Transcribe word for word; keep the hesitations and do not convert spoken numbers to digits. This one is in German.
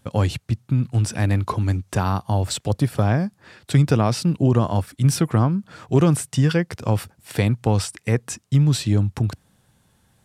euch bitten, uns einen Kommentar auf Spotify zu hinterlassen oder auf Instagram oder uns direkt auf fanpost at imuseum punkt de